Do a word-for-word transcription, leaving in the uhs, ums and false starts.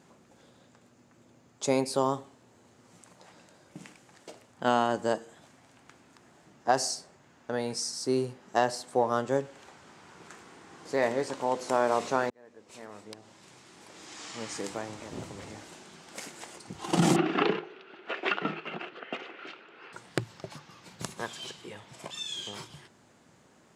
chainsaw, uh, the S, I mean C S four hundred. So yeah, here's the cold start. I'll try and get a good camera view. Let me see if I can get it over here. That's a good view. Yeah.